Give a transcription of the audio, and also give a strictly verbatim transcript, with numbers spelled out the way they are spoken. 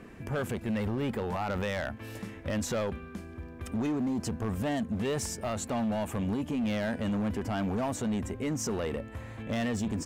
perfect and they leak a lot of air. And so we would need to prevent this uh, stone wall from leaking air in the wintertime. We also need to insulate it. And as you can